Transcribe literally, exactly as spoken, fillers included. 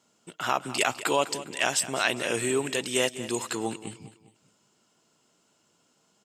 haben die Abgeordneten erstmal eine Erhöhung der Diäten durchgewunken.